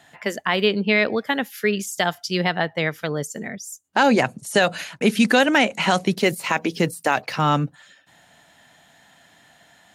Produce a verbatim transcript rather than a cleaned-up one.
because I didn't hear it. What kind of free stuff do you have out there for listeners? Oh, yeah. So if you go to my healthy kids happy kids dot com